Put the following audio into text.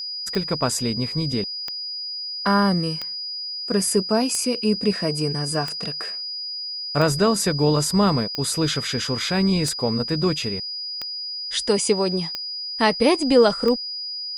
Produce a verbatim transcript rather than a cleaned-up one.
Несколько последних недель. Ами, просыпайся и приходи на завтрак. Раздался голос мамы, услышавшей шуршание из комнаты дочери. Что сегодня? Опять белохруп?